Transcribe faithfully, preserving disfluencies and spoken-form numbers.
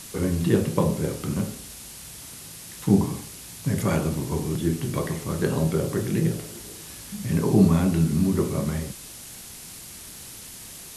When die uit Antwerpen, hè. Vroeger. Mijn vader bijvoorbeeld, die heeft de bakkersvak in Antwerpen geleerd. En oma, de moeder van mij.